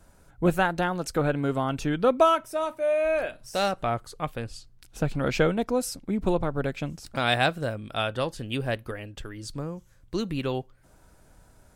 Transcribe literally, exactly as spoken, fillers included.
With that down, let's go ahead and move on to the box office. The box office. Second row show. Nicholas, will you pull up our predictions? I have them. Uh, Dalton, you had Gran Turismo, Blue Beetle,